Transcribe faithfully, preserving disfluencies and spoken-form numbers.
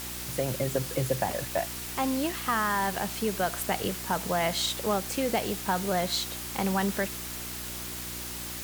is a, is a better fit. And you have a few books that you've published, well, two that you've published and one for